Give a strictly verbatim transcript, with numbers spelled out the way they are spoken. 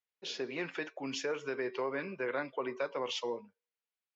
s'havien fet concerts de Beethoven de gran qualitat a Barcelona.